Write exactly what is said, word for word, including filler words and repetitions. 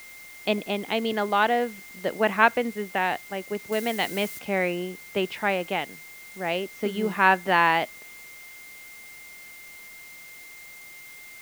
And and I mean, a lot of the, what happens is that, like with women that miscarry, they try again, right? So mm-hmm. you have that